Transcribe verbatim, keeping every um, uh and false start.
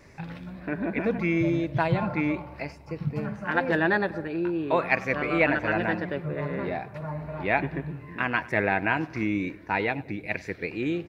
Itu ditayang di S C T V. Anak jalanan R C T I. Oh, R C T I anak jalanan. Ya. Ya. Anak jalanan ditayang di R C T I